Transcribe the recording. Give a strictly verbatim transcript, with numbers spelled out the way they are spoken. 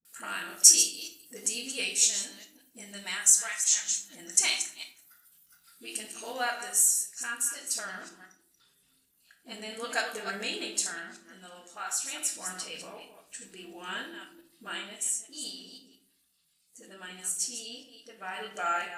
prime of t, the deviation in the mass fraction in the tank. We can pull out this constant term and then look up the remaining term in the Laplace transform table, which would be one minus e to the minus t divided by